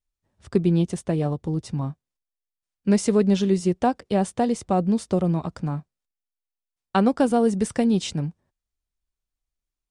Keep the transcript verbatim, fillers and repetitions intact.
В кабинете стояла полутьма. Но сегодня жалюзи так и остались по одну сторону окна. Оно казалось бесконечным,